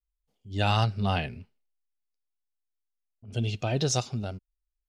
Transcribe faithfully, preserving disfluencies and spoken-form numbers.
Ja, nein. Und wenn ich beide Sachen dann